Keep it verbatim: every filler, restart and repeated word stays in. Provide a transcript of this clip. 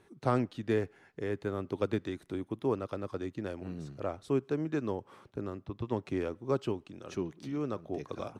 短期で、えー、テナントが出ていくということはなかなかできないものですから、うん、そういった意味でのテナントとの契約が長期になるというような効果が